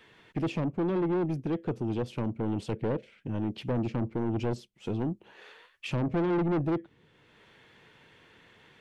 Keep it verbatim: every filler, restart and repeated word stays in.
Bir de Şampiyonlar Ligi'ne biz direkt katılacağız şampiyon olursak eğer. Yani ki bence şampiyon olacağız bu sezon. Şampiyonlar Ligi'ne direkt